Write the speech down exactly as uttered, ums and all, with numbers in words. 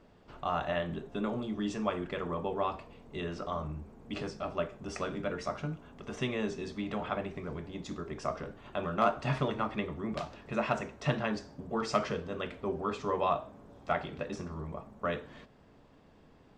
Uh, and the only reason why you would get a Roborock is um, because of like the slightly better suction. But the thing is, is we don't have anything that would need super big suction, and we're not definitely not getting a Roomba because that has like ten times worse suction than like the worst robot vacuum that isn't a Roomba, right?